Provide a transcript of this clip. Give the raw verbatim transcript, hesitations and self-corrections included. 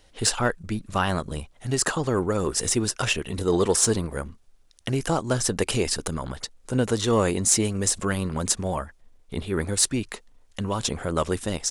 His heart beat violently, and his color rose as he was ushered into the little sitting room, and he thought less of the case at the moment than of the joy in seeing Miss Vrain once more, in hearing her speak, and watching her lovely face.